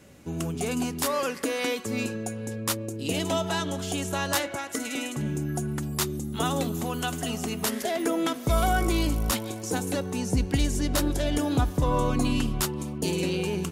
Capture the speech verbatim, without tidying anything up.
Njenge-toll gate yibo bangukushisa la ephathini mawungifuna please bengicela ungafoni sase busy please bengicela ungafoni yeah